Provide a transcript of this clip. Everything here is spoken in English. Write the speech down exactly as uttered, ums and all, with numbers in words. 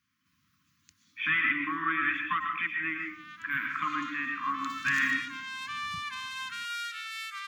Shane and Rory, I Spark Ghibli, commented on the band.